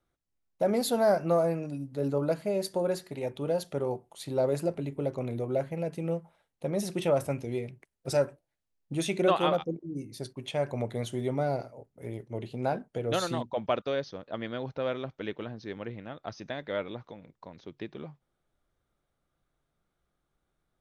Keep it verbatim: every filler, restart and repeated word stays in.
También suena, no, en el doblaje es Pobres Criaturas, pero si la ves la película con el doblaje en latino, también se escucha bastante bien. O sea, yo sí creo No, que una a- peli se escucha como que en su idioma eh, original, pero no, no, no, sí. comparto eso. A mí me gusta ver las películas en su idioma original, así tenga que verlas con, con subtítulos.